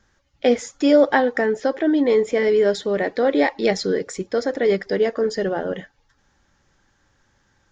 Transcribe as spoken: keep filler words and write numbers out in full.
Steele alcanzó prominencia debido a su oratoria y a su exitosa trayectoria conservadora.